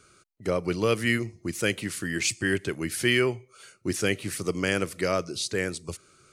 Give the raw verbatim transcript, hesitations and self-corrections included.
God, we love you. We thank you for your spirit that we feel. We thank you for the man of God that stands before